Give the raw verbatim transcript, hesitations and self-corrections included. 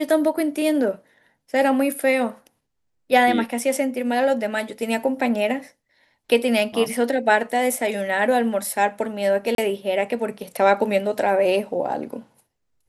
Yo tampoco entiendo. O sea, era muy feo. Y además Y, que hacía sentir mal a los demás. Yo tenía compañeras que tenían que ah, irse a otra parte a desayunar o a almorzar por miedo a que le dijera que porque estaba comiendo otra vez o algo.